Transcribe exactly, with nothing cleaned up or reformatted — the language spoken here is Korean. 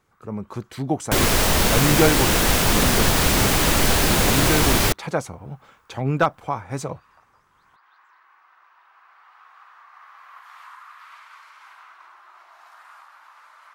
그러면 그 두 곡 사이 연결고리, 연결고리를 찾아서 정답화해서